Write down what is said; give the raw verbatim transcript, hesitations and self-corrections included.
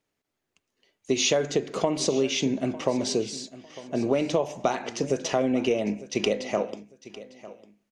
They shouted consolation and promises, and went off back to the town again to get help.